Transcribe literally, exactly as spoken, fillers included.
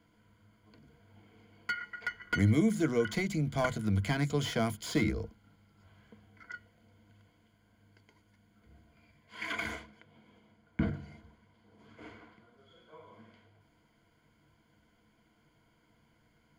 Remove the rotating part of the mechanical shaft seal.